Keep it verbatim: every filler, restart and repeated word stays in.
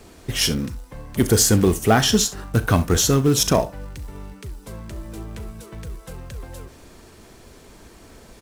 If the symbol flashes, the compressor will stop.